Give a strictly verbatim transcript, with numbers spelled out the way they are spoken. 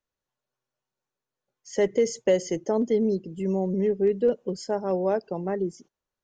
Cette espèce est endémique du mont Murud au Sarawak en Malaisie.